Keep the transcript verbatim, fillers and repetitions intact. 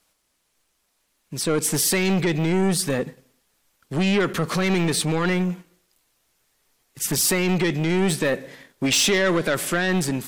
And so it's the same good news that we are proclaiming this morning. It's the same good news that we share with our friends and